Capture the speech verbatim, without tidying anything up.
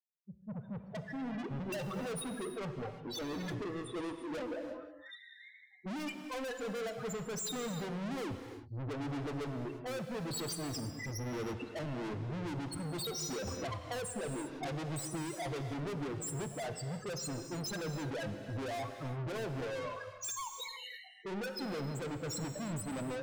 Il a commencé ce temple, et j'en ai dit que je serai tout à l'heure. Oui, on attendait la présentation de mots. Vous avez déjà gagné un peu de sauce maison, cuisinée avec amour, bourré de trucs de sorcière, par un flambeau, à déguster avec des nuggets, des pâtes, du poisson, une salade de viande, voire un burger. Et maintenant, vous allez passer le quiz de la main